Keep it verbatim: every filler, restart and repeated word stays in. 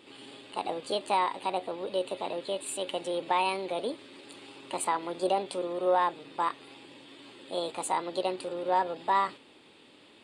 ka ɗauke ta, kada ka buɗe ta, ka ɗauke ta sai ka je bayan gari ka samu gidan tururuwa babba eh ka samu gidan tururuwa babba